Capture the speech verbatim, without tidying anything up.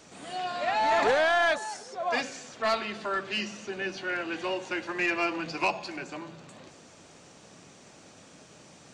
Yes! This rally for peace in Israel is also for me a moment of optimism.